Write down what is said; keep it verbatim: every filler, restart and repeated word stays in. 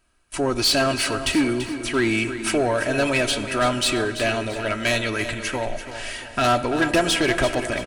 for the sound for two, three, four, and then we have some drums here down that we're going to manually control. Uh, but we're going to demonstrate a couple things.